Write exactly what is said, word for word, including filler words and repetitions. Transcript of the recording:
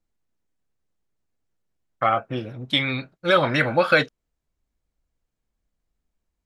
ครับพี่จริงๆเรื่องแบบนี้ผมก็เคย